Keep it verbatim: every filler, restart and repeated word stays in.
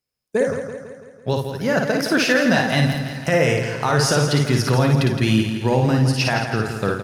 There. Well, yeah, thanks for sharing that. And hey, our subject is going to be Romans chapter thirteen.